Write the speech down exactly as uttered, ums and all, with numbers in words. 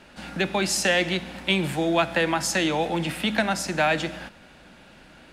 Depois segue em voo até Maceió, onde fica na cidade